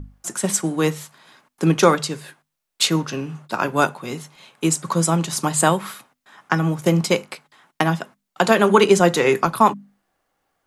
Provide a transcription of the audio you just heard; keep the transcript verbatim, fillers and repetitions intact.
successful with the majority of children that I work with is because I'm just myself and I'm authentic, and I I don't know what it is I do. I can't